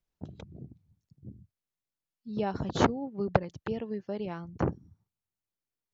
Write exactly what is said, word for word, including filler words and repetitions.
Я хочу выбрать первый вариант.